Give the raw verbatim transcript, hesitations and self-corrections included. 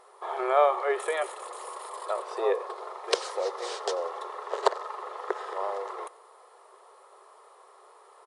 No, what are you seeing? I don't see it. I think so. I think so.